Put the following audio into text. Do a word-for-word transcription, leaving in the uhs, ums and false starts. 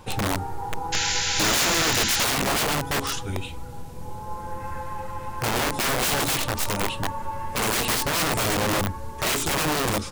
Bruchstrich. Warum brauche ich ein Zeichen? Weil ich es mache, weil